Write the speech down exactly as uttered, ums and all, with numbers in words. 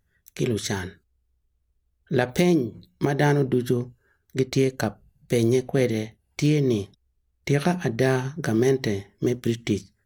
ki lucan. Lapeny ma dano ducu gitye ka penye kwede tye ni, tika ada gamente me British